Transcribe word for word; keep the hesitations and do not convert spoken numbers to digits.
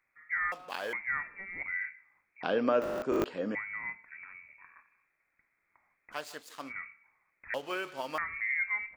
말 알맞 그 개명 팔십삼 법을 범한